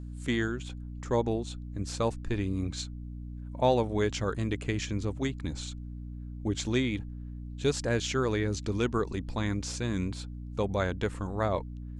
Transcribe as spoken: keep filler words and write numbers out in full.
fears, troubles, and self-pityings, all of which are indications of weakness, which lead, just as surely as deliberately planned sins, though by a different route,